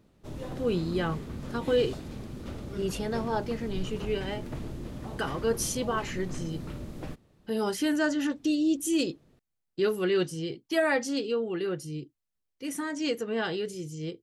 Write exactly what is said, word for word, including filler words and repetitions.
不一样，他会以前的话电视连续剧，哎，搞个七八十集，哎呦，现在就是第一季有五六集，第二季有五六集，第三季怎么样？有几集？